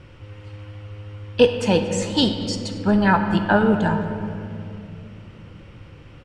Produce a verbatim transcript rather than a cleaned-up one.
It takes heat to bring out the odor.